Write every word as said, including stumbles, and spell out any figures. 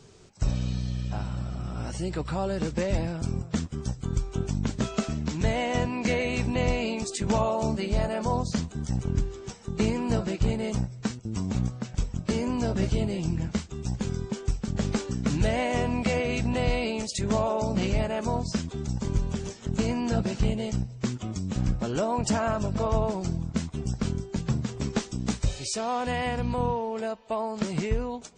Uh, I think I'll call it a bear. Man gave names to all the animals. In the beginning, in the beginning. Man gave names to all the animals. In the beginning, a long time ago. He saw an animal up on the hill.